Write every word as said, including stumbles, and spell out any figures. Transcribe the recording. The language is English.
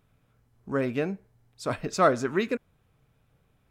Reagan. Sorry, sorry, is it Regan?